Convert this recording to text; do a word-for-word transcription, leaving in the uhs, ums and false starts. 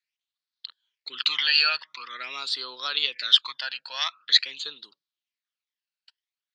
Kultur Leioak programazio ugari eta askotarikoa eskaintzen du.